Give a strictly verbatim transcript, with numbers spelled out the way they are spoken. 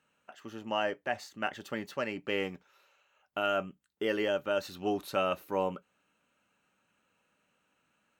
which was my best match of twenty twenty, being um, Ilya versus Walter from